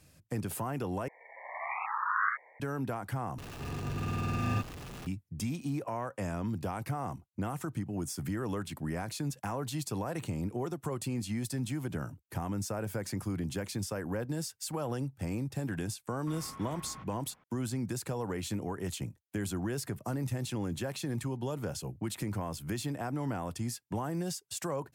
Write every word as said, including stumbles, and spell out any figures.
and to find a light derm dot com. D E R M dot com. Not for people with severe allergic reactions, allergies to lidocaine, or the proteins used in Juvederm. Common side effects include injection site redness, swelling, pain, tenderness, firmness, lumps, bumps, bruising, discoloration, or itching. There's a risk of unintentional injection into a blood vessel, which can cause vision abnormalities, blindness, stroke,